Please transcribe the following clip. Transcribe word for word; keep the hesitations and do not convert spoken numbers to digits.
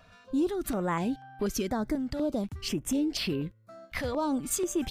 一路走来，我学到更多的是坚持，渴望细细